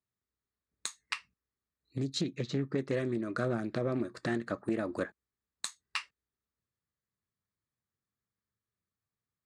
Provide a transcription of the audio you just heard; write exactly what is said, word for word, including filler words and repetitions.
Niki ekirikwetera amaino g'abantu abamwe kutandika kwiragura?